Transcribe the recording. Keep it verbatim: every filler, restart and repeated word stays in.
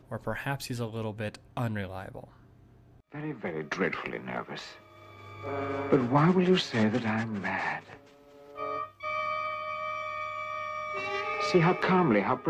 Or perhaps he's a little bit unreliable. Very, very dreadfully nervous. But why will you say that I'm mad? See how calmly, how